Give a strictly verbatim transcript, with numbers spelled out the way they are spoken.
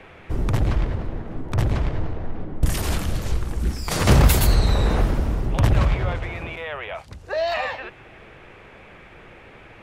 Hostile U A V in the area.